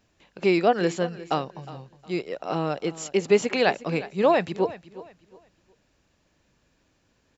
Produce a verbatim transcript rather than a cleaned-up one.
Okay, you gotta listen. Oh, oh no. You uh, it's it's basically like, okay, you know when people